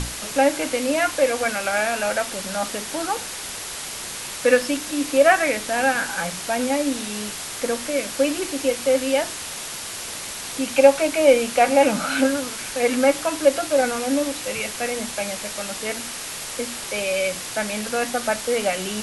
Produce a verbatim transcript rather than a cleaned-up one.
los planes que tenía, pero bueno, a la hora, a la hora pues no se pudo. Pero sí quisiera regresar a, a España y creo que fue diecisiete días y creo que hay que dedicarle a lo mejor el mes completo, pero no me gustaría estar en España, o sea, conocer este también toda esta parte de Galicia